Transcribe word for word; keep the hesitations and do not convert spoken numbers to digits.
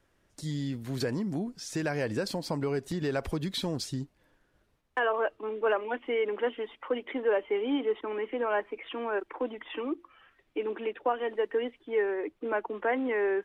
qui vous anime, vous, c'est la réalisation, semblerait-il, et la production aussi. Alors donc voilà, moi c'est donc là je suis productrice de la série et je suis en effet dans la section euh, production et donc les trois réalisatrices qui euh, qui m'accompagnent euh,